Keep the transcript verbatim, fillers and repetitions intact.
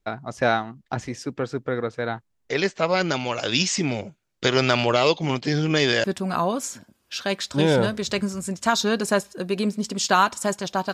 O sea, así súper, súper grosera. Él estaba enamoradísimo, pero enamorado como no tienes una idea. Quittung aus, Schrägstrich, Ja. ne? Wir stecken es uns in die Tasche, das heißt, wir geben es nicht dem Staat, das heißt, der Staat hat